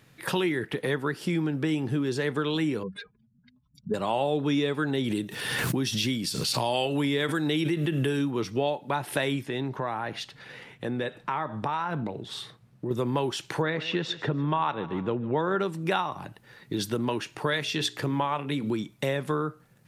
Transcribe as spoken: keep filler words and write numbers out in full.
clear to every human being who has ever lived that all we ever needed was Jesus. All we ever needed to do was walk by faith in Christ, and that our Bibles were the most precious commodity. The Word of God is the most precious commodity we ever